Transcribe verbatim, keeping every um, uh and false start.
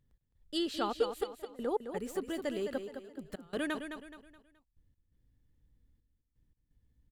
ఈ షాపింగ్ సెంటర్లో పరిశుభ్రత లేకపోవడం దారుణం.